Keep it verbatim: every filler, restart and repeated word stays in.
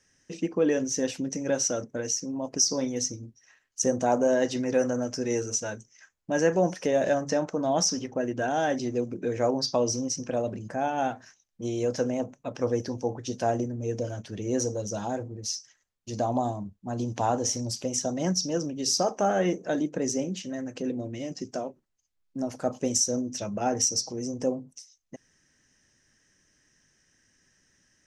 e fico olhando, assim, acho muito engraçado. Parece uma pessoinha, assim, sentada admirando a natureza, sabe? Mas é bom, porque é é um tempo nosso de qualidade, eu, eu jogo uns pauzinhos, assim, para ela brincar, e eu também a- aproveito um pouco de estar ali no meio da natureza, das árvores, de dar uma, uma limpada, assim, nos pensamentos mesmo, de só estar ali presente, né, naquele momento e tal, não ficar pensando no trabalho, essas coisas. Então,